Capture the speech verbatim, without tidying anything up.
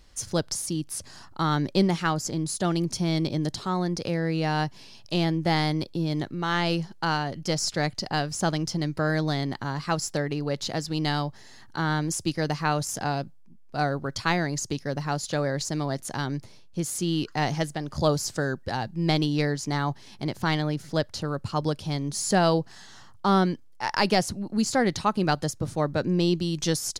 flipped seats um, in the house in Stonington, in the Tolland area, and then in my uh, district of Southington and Berlin, uh, House thirty, which, as we know, um, Speaker of the House, uh, or retiring Speaker of the House, Joe Arasimowicz, um, his seat uh, has been close for uh, many years now, and it finally flipped to Republican. So um, I guess we started talking about this before, but maybe just